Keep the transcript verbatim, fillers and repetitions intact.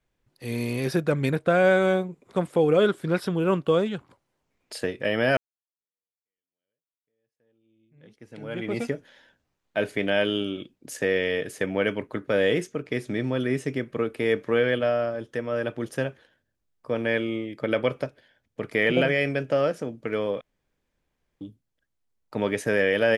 Eh, ese también está confabulado y al final se murieron todos ellos. Sí, a mí me da el, el que se ¿El muere al viejo ese? inicio. Al final se, se muere por culpa de Ace porque Ace mismo le dice que, pro- que pruebe la- el tema de la pulsera con el, con la puerta. Porque él Claro. había inventado eso, pero como que se devela